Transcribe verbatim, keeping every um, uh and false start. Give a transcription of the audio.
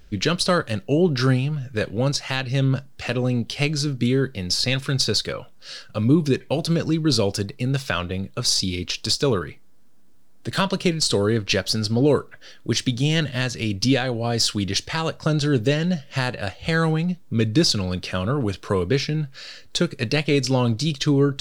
to jumpstart an old dream that once had him peddling kegs of beer in San Francisco, a move that ultimately resulted in the founding of C H Distillery. The complicated story of Jeppson's Malort, which began as a D I Y Swedish palate cleanser, then had a harrowing medicinal encounter with Prohibition, took a decades-long detour